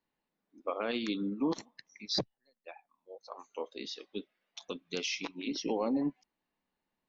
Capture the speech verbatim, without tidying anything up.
Dɣa Illu isseḥla Dda Ḥemmu, tameṭṭut-is akked tqeddacin-is uɣalent.